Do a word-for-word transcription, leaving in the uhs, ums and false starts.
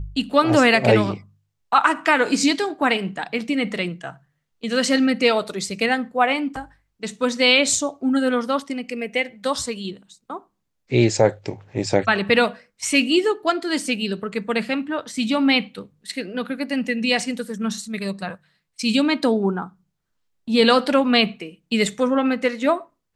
¿Y cuándo Hasta era que no? ahí. Ah, ah, claro, y si yo tengo cuarenta, él tiene treinta, y entonces él mete otro y se quedan cuarenta, después de eso, uno de los dos tiene que meter dos seguidas, ¿no? Exacto, exacto. Vale, pero seguido, ¿cuánto de seguido? Porque, por ejemplo, si yo meto, es que no creo que te entendí así, entonces no sé si me quedó claro. Si yo meto una y el otro mete y después vuelvo a meter yo,